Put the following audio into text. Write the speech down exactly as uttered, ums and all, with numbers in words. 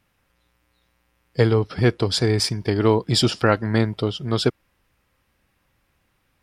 El objeto se desintegró y sus fragmentos no se